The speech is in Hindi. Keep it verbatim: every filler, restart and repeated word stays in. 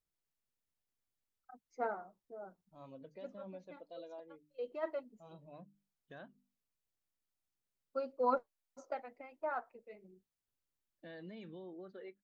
अच्छा अच्छा। हाँ मतलब तो कैसे हम ऐसे प्रोफेशनल पता कोर्स लगा कर कि। रखी है क्या कहीं हाँ से? हाँ। क्या? कोई कोर्स कर रखा है क्या आपके फ्रेंड ने? अ, नहीं, वो वो तो एक